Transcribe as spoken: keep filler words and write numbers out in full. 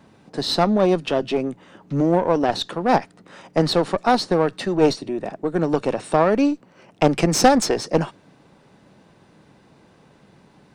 to some way of judging more or less correct. And so for us, there are two ways to do that. We're going to look at authority and consensus, and